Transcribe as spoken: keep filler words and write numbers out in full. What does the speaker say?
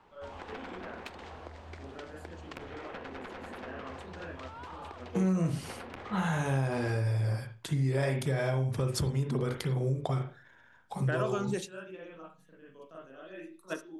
Mm, eh, ti direi che è un falso mito perché comunque Però quando... non c'è da dire che l'acqua è sempre importante, magari come tu